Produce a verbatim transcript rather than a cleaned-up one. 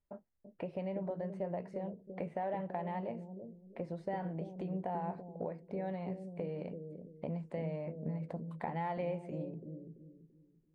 que genere un potencial de acción, que se abran canales, que sucedan distintas cuestiones eh, en este, en estos canales y